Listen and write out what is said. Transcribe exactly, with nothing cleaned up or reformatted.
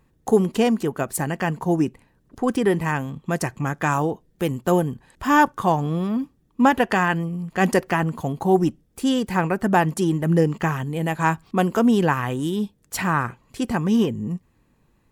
คุมเข้มเกี่ยวกับสถานการณ์โควิดผู้ที่เดินทางมาจากมาเก๊าเป็นต้นภาพของมาตรการการจัดการของโควิดที่ทางรัฐบาลจีนดำเนินการเนี่ยนะคะมันก็มีหลายฉากที่ทำให้เห็น